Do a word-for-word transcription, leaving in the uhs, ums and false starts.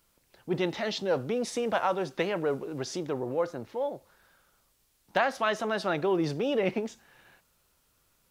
With the intention of being seen by others, they have re received the rewards in full. That's why sometimes when I go to these meetings,